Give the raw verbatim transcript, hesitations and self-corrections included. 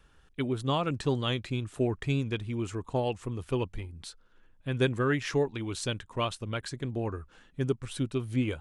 It was not until nineteen fourteen that he was recalled from the Philippines, and then very shortly was sent across the Mexican border in the pursuit of Villa,